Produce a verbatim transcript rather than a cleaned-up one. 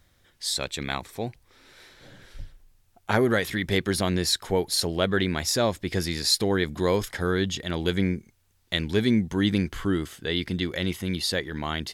Such a mouthful. I would write three papers on this, quote, celebrity myself because he's a story of growth, courage, and a living and living, breathing proof that you can do anything you set your mind